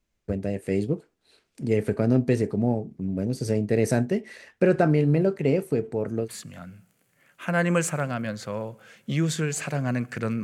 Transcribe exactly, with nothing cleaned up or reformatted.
cuenta de Facebook. Y ahí fue cuando empecé como, bueno, esto se ve interesante, pero también me lo creé fue por los... 하나님을 사랑하면서 이웃을 사랑하는 그런